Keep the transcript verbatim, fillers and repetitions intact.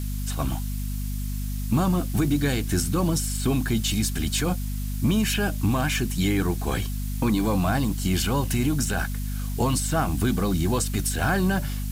слону. Мама выбегает из дома с сумкой через плечо. Миша машет ей рукой. У него маленький желтый рюкзак. Он сам выбрал его специально